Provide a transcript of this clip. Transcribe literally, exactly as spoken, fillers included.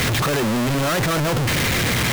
Credit union, I can't help it.